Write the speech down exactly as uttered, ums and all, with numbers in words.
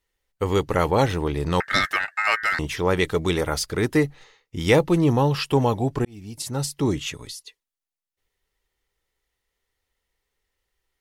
выпроваживали, но когда человека были раскрыты, я понимал, что могу проявить настойчивость.